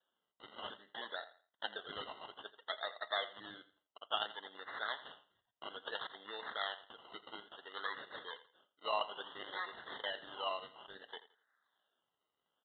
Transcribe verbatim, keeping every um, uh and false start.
how do you do that? And the relationship about you abandoning yourself and adjusting yourself to, to, to the relationship rather than being able to share who you are and doing it.